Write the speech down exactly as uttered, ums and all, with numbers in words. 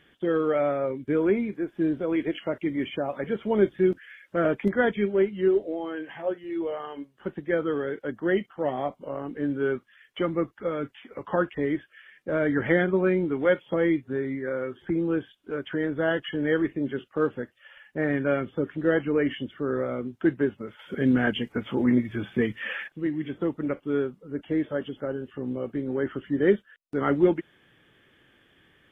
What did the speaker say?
Sir uh, Billy. This is Elliot Hitchcock. Give you a shout. I just wanted to uh, congratulate you on how you um, put together a, a great prop um, in the jumbo uh, card case. Uh, your handling, the website, the uh, seamless uh, transaction, everything just perfect. And uh, so congratulations for um, good business in Magic. That's what we need to see. We, we just opened up the, the case. I just got in from uh, being away for a few days. Then I will be